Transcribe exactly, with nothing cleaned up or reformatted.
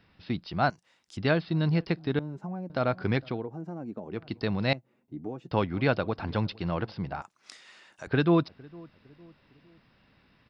수 있지만 기대할 수 있는 혜택들은 상황에 따라 금액적으로 환산하기가 어렵기 때문에 무엇이 더 유리하다고 단정짓기는 어렵습니다. 그래도